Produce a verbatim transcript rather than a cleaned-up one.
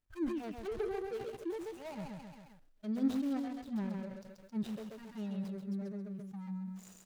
And then she left Margaret and shook her hands with motherly fondness.